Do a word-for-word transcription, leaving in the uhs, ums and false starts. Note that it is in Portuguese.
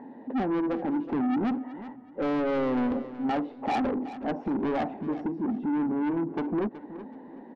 Também da calistenia, é, mas, cara, assim, eu acho que precisa diminuir um pouco mais.